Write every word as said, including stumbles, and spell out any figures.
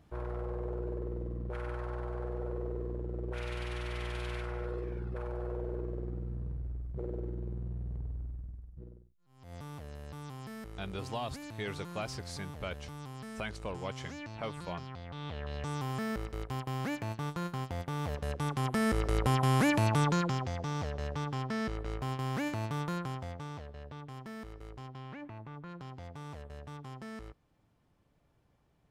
And as last, here's a classic synth patch. Thanks for watching, have fun!